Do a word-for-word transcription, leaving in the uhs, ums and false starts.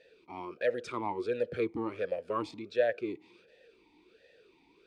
Um, every time I was in the paper, I had my varsity jacket.